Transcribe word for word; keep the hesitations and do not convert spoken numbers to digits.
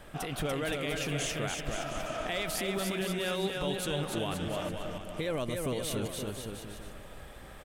into a relegation scrap. A F C Wimbledon nil, Bolton one. Here are the thoughts of